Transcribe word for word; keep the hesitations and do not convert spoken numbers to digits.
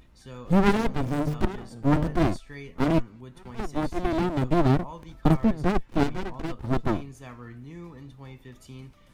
So uh, is uh, straight on Wood twenty sixteen. All the cars, all the planes that were new in twenty fifteen